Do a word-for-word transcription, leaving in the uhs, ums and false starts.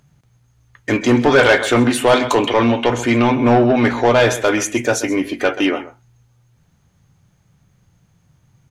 En tiempo de reacción visual y control motor fino no hubo mejora estadística significativa.